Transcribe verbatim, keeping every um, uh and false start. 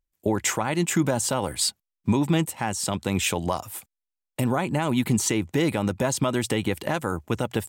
or tried and true bestsellers, Movement has something she'll love. And right now you can save big on the best Mother's Day gift ever with up to